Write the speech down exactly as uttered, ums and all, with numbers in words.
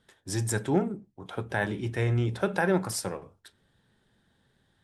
زيت زيتون، وتحط عليه ايه تاني؟ تحط عليه مكسرات.